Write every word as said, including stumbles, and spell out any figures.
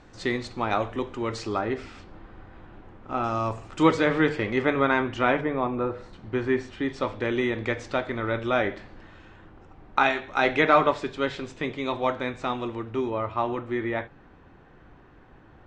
changed my outlook towards life, uh, towards everything. Even when I'm driving on the busy streets of Delhi and get stuck in a red light, I, I get out of situations thinking of what the ensemble would do or how would we react.